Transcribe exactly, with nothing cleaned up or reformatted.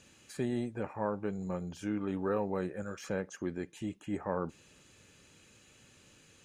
C. The Harbin-Manzhouli Railway intersects with the Kiki Harbin.